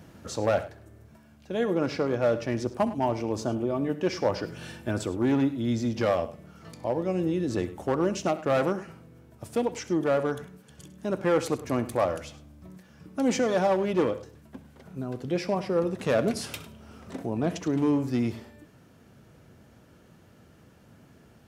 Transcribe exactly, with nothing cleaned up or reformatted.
Select. Today we're going to show you how to change the pump module assembly on your dishwasher, and it's a really easy job. All we're going to need is a quarter inch nut driver, a Phillips screwdriver, and a pair of slip joint pliers. Let me show you how we do it. Now with the dishwasher out of the cabinets, we'll next remove the